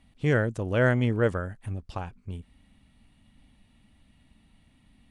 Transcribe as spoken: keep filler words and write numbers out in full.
Here, the Laramie River and the Platte meet.